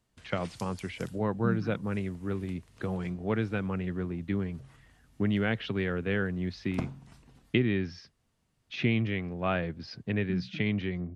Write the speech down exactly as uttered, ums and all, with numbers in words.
child sponsorship? Where, where is that money really going? What is that money really doing? When you actually are there and you see it is changing lives and it is changing